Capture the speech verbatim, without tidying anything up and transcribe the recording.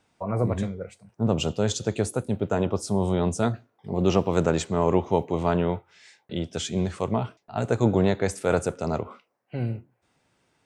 No zobaczymy mhm. zresztą. No dobrze, to jeszcze takie ostatnie pytanie podsumowujące, bo dużo opowiadaliśmy o ruchu, o pływaniu i też innych formach, ale tak ogólnie jaka jest Twoja recepta na ruch? Hmm.